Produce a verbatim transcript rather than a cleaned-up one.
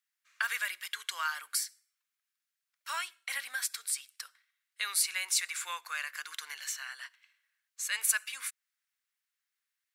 aveva ripetuto Arux. Poi era rimasto zitto e un silenzio di fuoco era caduto nella sala, senza più